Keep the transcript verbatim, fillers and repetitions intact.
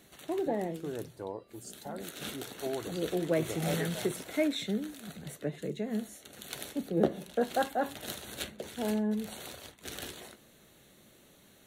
Holiday. Walking through that door and starting to give orders. We're all waiting in anticipation, especially Jazz. and